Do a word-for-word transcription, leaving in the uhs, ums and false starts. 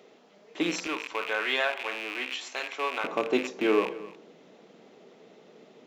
Please look for Daria when you reach Central Narcotics Bureau.